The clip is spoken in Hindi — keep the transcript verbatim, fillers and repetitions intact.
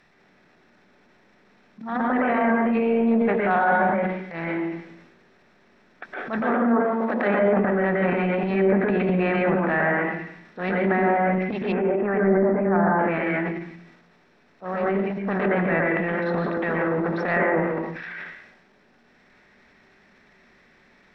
यहाँ पर यार तीन प्रकार है, मतलब पता ही समझना चाहिए कि ये तो टीम गेम होता है, तो इसमें ठीक है की वजह से हार रहे हैं, तो इसको लेने बैठ रहे हो, सोच रहे हो, सब सैड हो।